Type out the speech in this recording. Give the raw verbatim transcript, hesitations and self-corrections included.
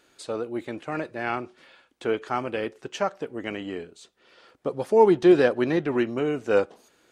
so that we can turn it down to accommodate the chuck that we're going to use. But before we do that, we need to remove the